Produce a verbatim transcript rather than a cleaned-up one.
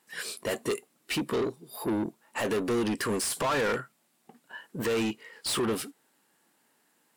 that the people who had the ability to inspire, they sort of